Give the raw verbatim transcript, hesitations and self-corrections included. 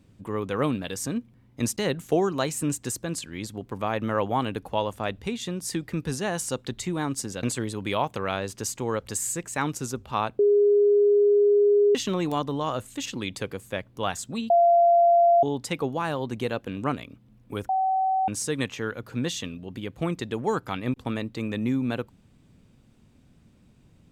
grow their own medicine. Instead, four licensed dispensaries will provide marijuana to qualified patients who can possess up to two ounces. Dispensaries will be authorized to store up to six ounces of pot. Additionally, while the law officially took effect last week, it will take a while to get up and running. With signature, a commission will be appointed to work on implementing the new medical